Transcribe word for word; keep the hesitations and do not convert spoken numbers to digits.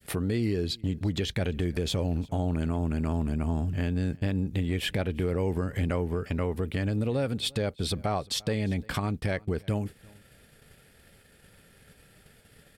for me is you, we just got to do this on, on and on and on and on. And, and, and you just got to do it over and over and over again. And the eleventh step is about staying in contact with, don't